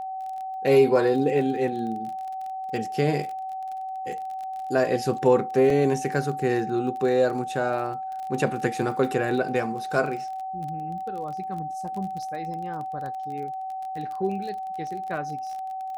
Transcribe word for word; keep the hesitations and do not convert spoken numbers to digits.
E igual el, el, el, el que eh, la- el soporte, en este caso que es Lulu, puede dar mucha, mucha protección a cualquiera de, la- de ambos carries. Ujú, pero básicamente esta compu está diseñada para que el jungle, que es el Kha'Zix,